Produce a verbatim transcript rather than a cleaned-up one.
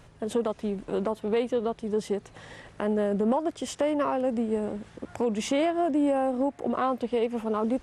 En zodat hij, dat we weten dat hij er zit. En uh, de mannetjes steenuilen die uh, produceren die uh, roep om aan te geven van nou dit